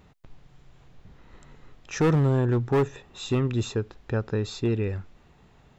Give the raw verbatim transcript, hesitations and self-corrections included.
черная любовь семьдесят пятая серия